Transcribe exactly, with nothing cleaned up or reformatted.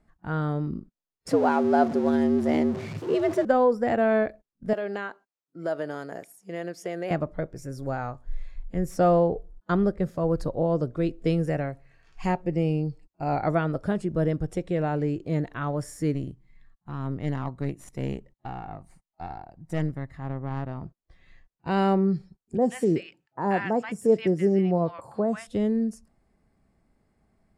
um, to our loved ones, and even to those that are that are not loving on us. You know what I'm saying? They have a purpose as well. And so I'm looking forward to all the great things that are happening uh, around the country, but in particularly in our city, um, in our great state of uh, Denver, Colorado. Um, let's, let's see. see. I'd, I'd like, like to see if there's any more questions.